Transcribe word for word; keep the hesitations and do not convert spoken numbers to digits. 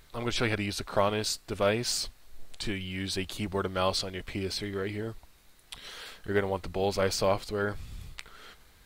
I'm going to show you how to use the Cronus device to use a keyboard and mouse on your P S three right here. You're going to want the Bullseye software.